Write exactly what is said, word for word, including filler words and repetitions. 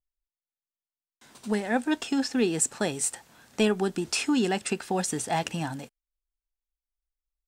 Wherever Q three is placed, there would be two electric forces acting on it.